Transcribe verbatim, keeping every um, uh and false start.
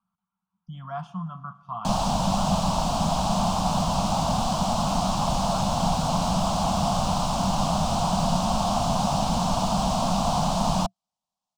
The irrational number pi.